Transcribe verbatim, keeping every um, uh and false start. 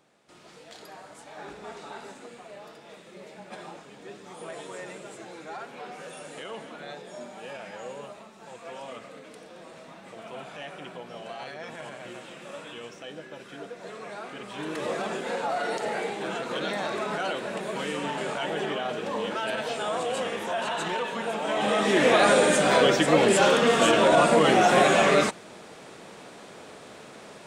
Como é que foi ali em segundo lugar? Eu? É, é eu faltou, faltou um técnico ao meu lado, é. E eu saí da partida, perdi o... Cara, foi água de virada, primeiro eu fui contra o meu amigo, foi segundo, uma coisa,